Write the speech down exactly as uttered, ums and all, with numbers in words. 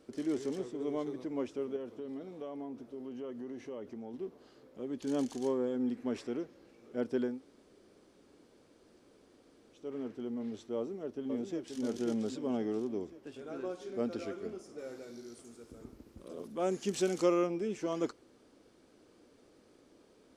Hatırlıyorsanız o zaman bütün maçları da ertelemenin daha mantıklı olacağı görüşü hakim oldu. Bütün hem kupa ve hem lig maçları ertelen. Maçların ertelenmemesi lazım. Erteleniyorsa hepsinin ertelenmesi bana göre de doğru. Ben teşekkür ederim. Nasıl değerlendiriyorsunuz efendim? Ben kimsenin kararını değil, şu anda